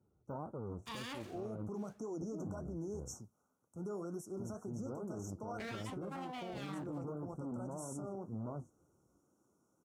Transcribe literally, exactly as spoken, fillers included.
Claro. Ou por uma teoria do gabinete. Entendeu? Eles, eles acreditam que a história que você levantou, você levantou como outra tradição. Nós